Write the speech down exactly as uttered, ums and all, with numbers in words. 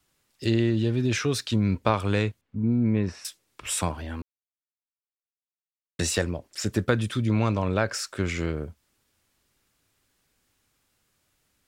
Et il y avait des choses qui me parlaient, mais sans rien spécialement. C'était pas du tout, du moins, dans l'axe que je